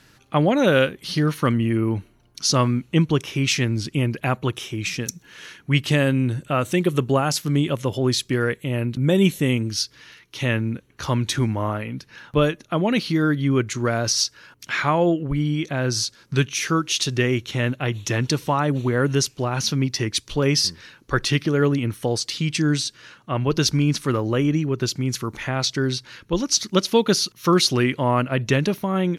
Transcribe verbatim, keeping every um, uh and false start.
I want to hear from you some implications and application. We can uh, think of the blasphemy of the Holy Spirit, and many things can come to mind. But I want to hear you address how we as the church today can identify where this blasphemy takes place, mm. particularly in false teachers, um, what this means for the laity, what this means for pastors. But let's let's focus firstly on identifying